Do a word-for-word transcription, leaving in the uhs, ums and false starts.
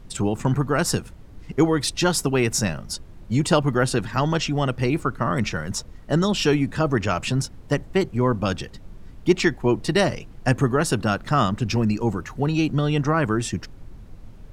tool from Progressive. It works just the way it sounds. You tell Progressive how much you want to pay for car insurance, and they'll show you coverage options that fit your budget. Get your quote today at progressive dot com to join the over twenty-eight million drivers who